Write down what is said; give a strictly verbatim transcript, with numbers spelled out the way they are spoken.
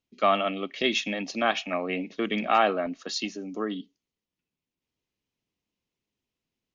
gone on location internationally, including Ireland, for season three.